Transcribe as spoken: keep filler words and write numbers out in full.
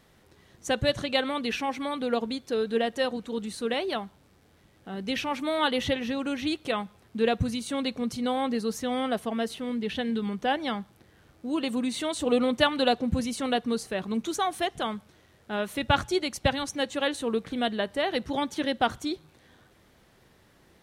Ça peut être également des changements de l'orbite de la Terre autour du Soleil, euh, des changements à l'échelle géologique de la position des continents, des océans, la formation des chaînes de montagnes, ou l'évolution sur le long terme de la composition de l'atmosphère. Donc tout ça, en fait, euh, fait partie d'expériences naturelles sur le climat de la Terre, et pour en tirer parti,